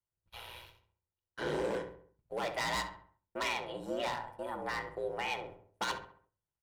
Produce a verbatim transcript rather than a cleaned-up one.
กูหายใจละแม่งไอ้เหี้ยที่ทำงานกูแม่งตัด